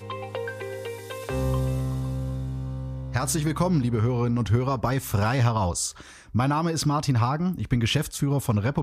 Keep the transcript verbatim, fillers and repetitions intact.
Herzlich willkommen, liebe Hörerinnen und Hörer, bei Frei heraus. Mein Name ist Martin Hagen, ich bin Geschäftsführer von Republik